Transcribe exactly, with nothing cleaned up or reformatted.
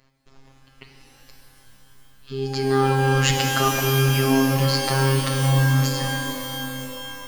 Единорожки, как у нее вырастают волосы.